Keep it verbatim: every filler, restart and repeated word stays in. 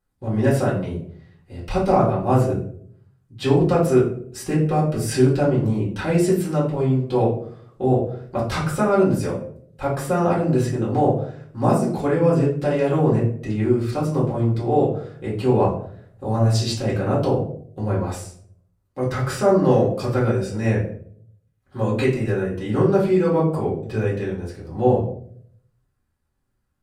まあ、皆さんにパターがまず上達、ステップアップするために大切なポイントを、まあ、たくさんあるんですよ。たくさんあるんですけども、まずこれは絶対やろうねっていうふたつのポイントをえ今日はお話ししたいかなと思います。まあ、たくさんの方がですね、まあ、受けていただいていろんなフィードバックをいただいているんですけども、